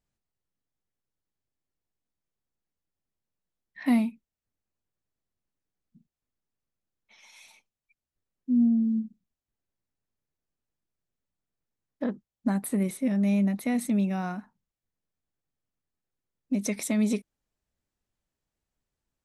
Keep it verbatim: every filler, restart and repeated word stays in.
はい。うん。夏ですよね。夏休みがめちゃくちゃ短い。